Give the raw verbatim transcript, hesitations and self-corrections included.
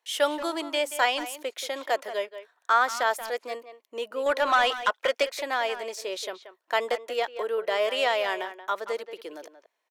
ഷൊങ്കുവിന്റെ science fiction കഥകൾ ആ ശാസ്ത്രജ്ഞൻ നിഗൂഢമായി അപ്രത്യക്ഷനായതിനു ശേഷം കണ്ടെത്തിയ ഒരു ഡയറിയായാണ് അവതരിപ്പിക്കുന്നത്.